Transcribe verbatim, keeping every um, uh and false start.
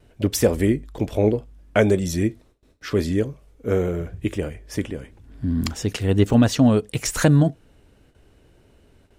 d'observer, comprendre, analyser, choisir, euh, éclairer, s'éclairer. Mmh, s'éclairer. Des formations euh, extrêmement